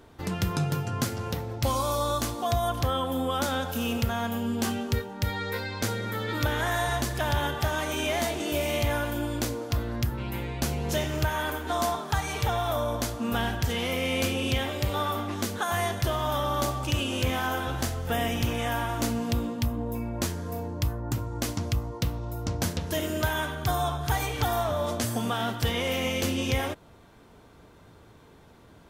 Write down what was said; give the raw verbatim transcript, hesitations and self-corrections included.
Mate